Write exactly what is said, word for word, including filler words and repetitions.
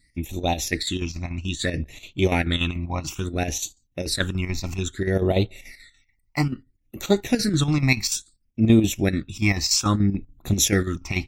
for the last six years. And then he said Eli Manning was for the last uh, seven years of his career, right? And Kirk Cousins only makes news when he has some conservative take